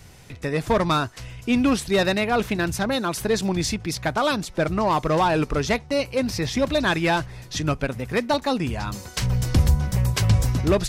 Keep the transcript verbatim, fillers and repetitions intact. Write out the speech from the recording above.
De forma, Indústria denega el finançament als tres municipis catalans per no aprovar el projecte en sessió plenària, sinó per decret d'alcaldia.